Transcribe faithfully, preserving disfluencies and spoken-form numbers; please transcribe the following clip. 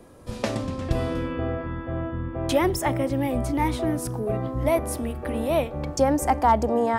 GEMS Academia International School lets me create. GEMS Academia